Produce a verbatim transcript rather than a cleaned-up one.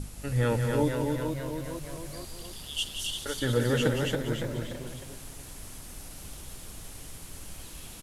هي المفروض evaluation